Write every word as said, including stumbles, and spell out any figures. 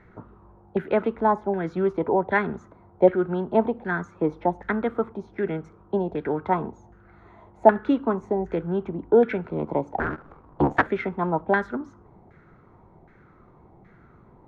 If every classroom is used at all times, that would mean every class has just under fifty students in it at all times. Some key concerns that need to be urgently addressed are insufficient number of classrooms,